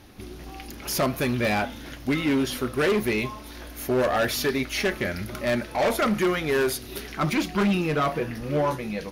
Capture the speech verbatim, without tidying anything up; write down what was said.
something that we use for gravy for our city chicken. And all I'm doing is I'm just bringing it up and warming it